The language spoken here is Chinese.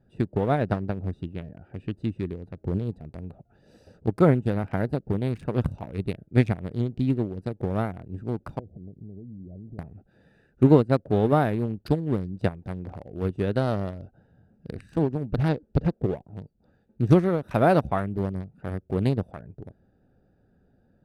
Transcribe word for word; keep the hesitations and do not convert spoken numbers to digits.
去国外当单口喜剧演员，还是继续留在国内讲单口？我个人觉得还是在国内稍微好一点。为啥呢？因为第一个我在国外啊，你说我靠什么哪个语言讲呢？如果我在国外用中文讲单口，我觉得受众不太不太广。你说是海外的华人多呢，还是国内的华人多？